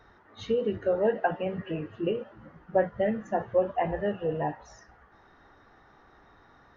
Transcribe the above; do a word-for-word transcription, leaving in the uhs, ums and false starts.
She recovered again briefly, but then suffered another relapse.